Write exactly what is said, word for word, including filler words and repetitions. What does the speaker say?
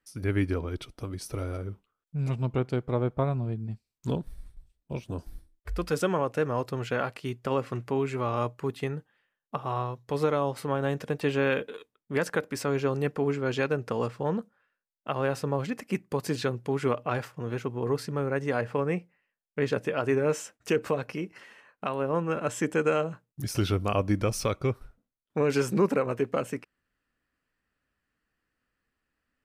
nevidel, čo tam vystrájajú. Možno preto je práve paranoidný. No, možno. Toto je zaujímavá téma o tom, že aký telefon používa Putin. A pozeral som aj na internete, že viackrát písali, že on nepoužíva žiaden telefon, ale ja som mal vždy taký pocit, že on používa iPhone, vieš, lebo Rusi majú radi iPhony, vieš, a tie Adidas, tepláky, ale on asi teda... Myslíš, že má Adidas ako? Môže znútra má tie pásiky.